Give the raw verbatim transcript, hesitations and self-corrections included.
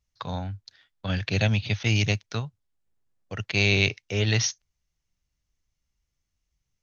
con, con el que era mi jefe directo, porque él es,